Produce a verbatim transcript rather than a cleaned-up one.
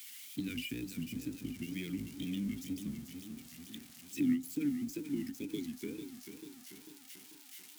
Il achève son passage du violon en mille neuf cent cinq. C'est le seul concerto du compositeur